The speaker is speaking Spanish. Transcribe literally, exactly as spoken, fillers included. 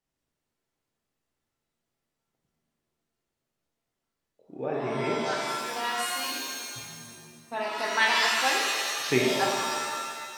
¿Cuál es? Para así, para calmar el alcohol. Sí.